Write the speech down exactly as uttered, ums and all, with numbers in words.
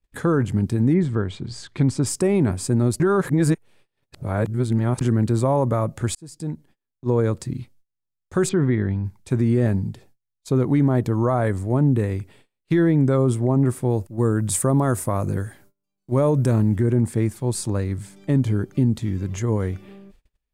encouragement in these verses can sustain us in those. Encouragement is all about persistent loyalty, persevering to the end, so that we might arrive one day hearing those wonderful words from our Father, "Well done, good and faithful slave, enter into the joy